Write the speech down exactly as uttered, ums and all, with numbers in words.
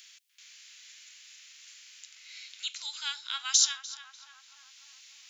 Неплохо, а ваша?